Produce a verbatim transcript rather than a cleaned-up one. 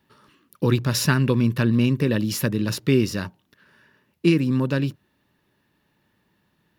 o ripassando mentalmente la lista della spesa. Eri in modalità